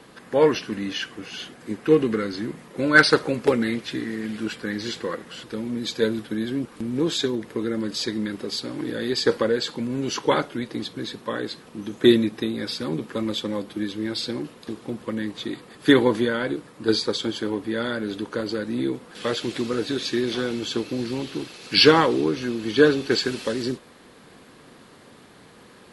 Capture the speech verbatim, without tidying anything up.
polos turísticos em todo o Brasil com essa componente dos trens históricos. Então o Ministério do Turismo, no seu programa de segmentação, e aí esse aparece como um dos quatro itens principais do P N T em ação, do Plano Nacional de Turismo em Ação, o componente ferroviário, das estações ferroviárias, do casario, faz com que o Brasil seja, no seu conjunto, já hoje, o vigésimo terceiro país em